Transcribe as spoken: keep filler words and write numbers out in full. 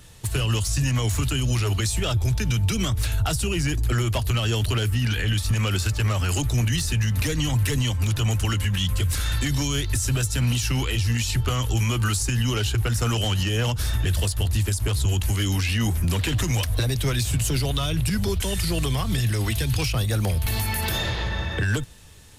faire leur cinéma au fauteuil rouge à Bressuire à compter de demain. À Cerisay, le partenariat entre la ville et le cinéma Le septième art est reconduit. C'est du gagnant-gagnant, notamment pour le public. Hugo et Sébastien Michaud et Julie Chipin au meuble Célio à la Chapelle Saint-Laurent hier. Les trois sportifs espèrent se retrouver au J O dans quelques mois. La météo à l'issue de ce journal, du beau temps toujours demain, mais le week-end prochain également. Le